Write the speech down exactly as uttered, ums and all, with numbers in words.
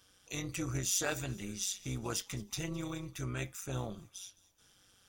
Into his seventies, he was continuing to make films.